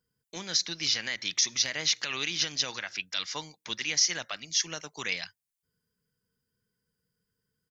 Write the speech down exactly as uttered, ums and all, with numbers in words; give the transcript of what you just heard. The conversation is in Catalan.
Un estudi genètic suggereix que l'origen geogràfic del fong podria ser la península de Corea.